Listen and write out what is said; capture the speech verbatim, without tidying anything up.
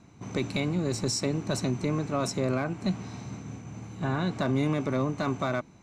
pequeño de sesenta centímetros hacia adelante. Ah, también me preguntan para